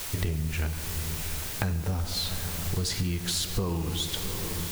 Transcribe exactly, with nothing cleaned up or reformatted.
danger, and thus was he exposed